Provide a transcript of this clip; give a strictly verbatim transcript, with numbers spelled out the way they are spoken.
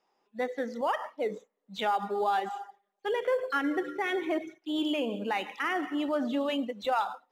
This is what his job was. So let us understand his feeling, like as he was doing the job.